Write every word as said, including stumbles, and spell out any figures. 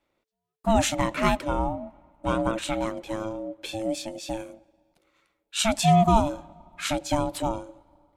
故事的开头往往是两条平行线，是经过，是交错，